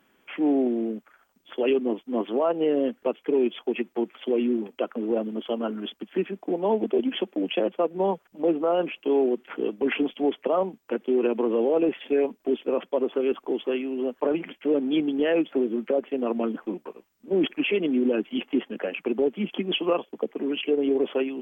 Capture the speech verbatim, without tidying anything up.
ну, свое название подстроить хочет под свою так называемую национальную специфику, но в итоге все получается одно. Мы знаем, что вот большинство стран, которые образовались после распада Советского Союза, правительства не меняются в результате нормальных выборов. Ну, исключением являются, естественно, конечно, прибалтийские государства, которые уже члены Евросоюза.